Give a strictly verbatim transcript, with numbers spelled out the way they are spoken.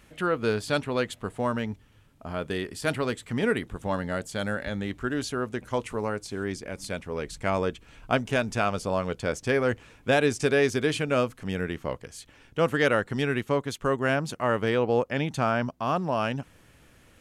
Director of the Central Lakes Performing, uh, the Central Lakes Community Performing Arts Center, and the producer of the Cultural Arts Series at Central Lakes College. I'm Ken Thomas along with Tess Taylor. That is today's edition of Community Focus. Don't forget our Community Focus programs are available anytime online.